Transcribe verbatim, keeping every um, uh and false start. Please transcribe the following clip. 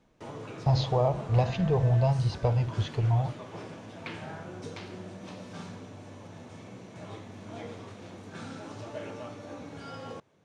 Un soir, la fille de Rondin disparaît brusquement.